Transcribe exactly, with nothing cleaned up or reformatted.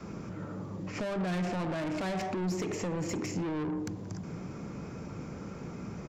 four nine four nine five two six seven six zero.